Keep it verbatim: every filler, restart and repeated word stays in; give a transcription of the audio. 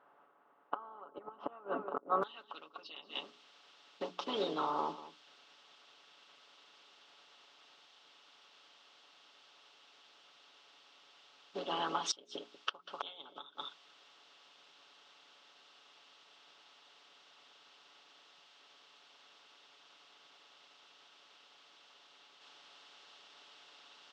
ああ、今調べたななひゃくろくじゅうえんね。めっちゃいいな。羨ましい。特権やな。